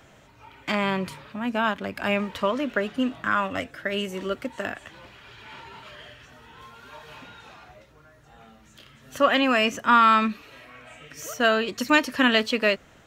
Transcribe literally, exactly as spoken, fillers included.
And oh my god, like I am totally breaking out like crazy. Look at that. So anyways, um so just wanted to kind of let you guys